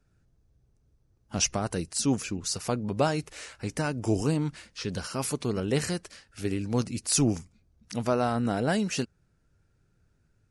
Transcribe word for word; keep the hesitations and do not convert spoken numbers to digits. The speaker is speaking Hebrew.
השפעת העיצוב שהוא ספג בבית הייתה הגורם שדחף אותו ללכת וללמוד עיצוב. אבל הנעליים של